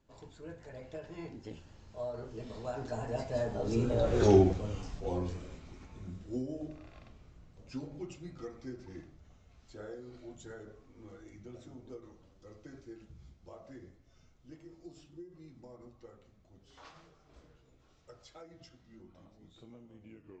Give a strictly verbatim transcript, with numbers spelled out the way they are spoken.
खूबसूरत कैरेक्टर हैं जी, और उन्हें भगवान कहा जाता है। और वो जो कुछ भी करते थे, चाहे वो चाहे इधर से उधर करते थे बातें, लेकिन उसमें भी मानवता की कुछ अच्छाई छुपी होती थी।